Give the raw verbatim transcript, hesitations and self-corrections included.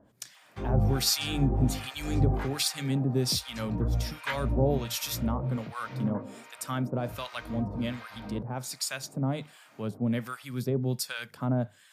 as we're seeing continuing to force him into this, you know, this two-guard role, it's just not going to work. You know, the times that I felt like once again where he did have success tonight was whenever he was able to kind of